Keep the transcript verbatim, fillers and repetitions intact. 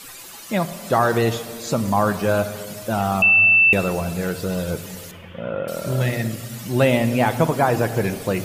You know, Darvish, Samardzija, uh, the other one. There's a uh, Lynn. Lynn, yeah, a couple guys I couldn't play